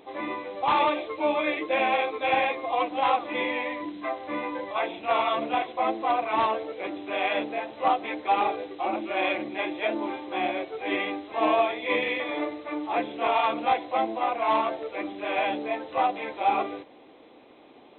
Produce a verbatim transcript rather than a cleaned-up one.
Aż pójdę mek od lasu, aż nam dać paparazkę, cztery słabyka, a żegnę się uśmiechy swoim. Aż nam dać paparazkę, cztery słabyka,